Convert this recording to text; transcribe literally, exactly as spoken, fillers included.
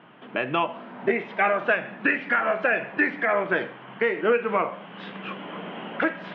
Maintenant, dix, quarante-cinq, dix, quarante-cinq, dix, quarante-cinq. Ok, levez tout le monde.